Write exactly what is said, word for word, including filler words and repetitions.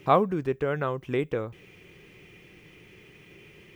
How do they turn out later?